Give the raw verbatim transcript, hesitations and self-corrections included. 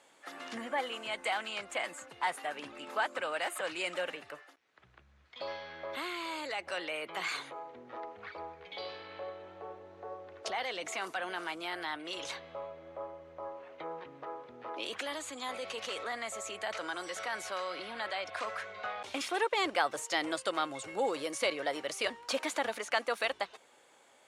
Nueva línea Downy Intense. Hasta veinticuatro horas oliendo rico. Ah, la coleta. Clara elección para una mañana a mil. Y clara señal de que Caitlin necesita tomar un descanso y una Diet Coke. En Schlitterband Galveston nos tomamos muy en serio la diversión. Checa esta refrescante oferta.